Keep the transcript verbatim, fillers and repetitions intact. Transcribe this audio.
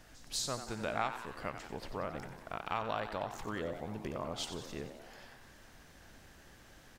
something that I feel comfortable with running. I, I like all three of them, to be honest with you.